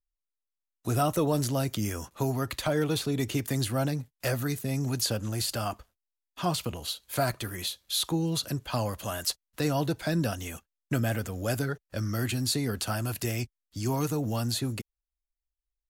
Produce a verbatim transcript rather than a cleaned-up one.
Without the ones like you, who work tirelessly to keep things running, everything would suddenly stop. Hospitals, factories, schools, and power plants, they all depend on you. No matter the weather, emergency, or time of day, you're the ones who get